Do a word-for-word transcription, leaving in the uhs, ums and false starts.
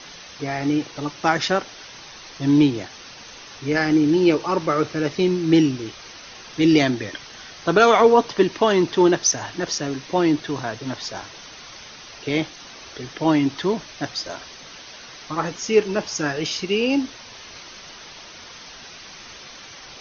يعني ثلاثة عشر من مية، يعني مية وأربعة وثلاثين ملي ملي أمبير. طب لو عوضت بالبوينت تو نفسها نفسها بالبوينت تو هذه نفسها، اوكي، بالبوينت تو نفسها، فراح تصير نفسها عشرين